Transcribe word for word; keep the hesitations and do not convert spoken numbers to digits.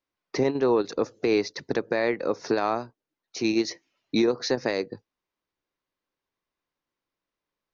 Thin rolls of paste prepared of flour, cheese, yolks of egg.